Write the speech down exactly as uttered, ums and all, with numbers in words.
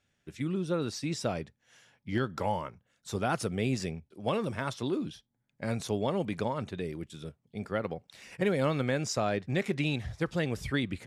If you lose out of the Seaside, you're gone. So that's amazing. One of them has to lose. And so one will be gone today, which is uh, incredible. Anyway, on the men's side, Nick Edin, they're playing with three because